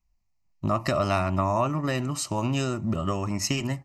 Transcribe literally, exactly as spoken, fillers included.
Nó kiểu là nó lúc lên lúc xuống như biểu đồ hình sin ấy.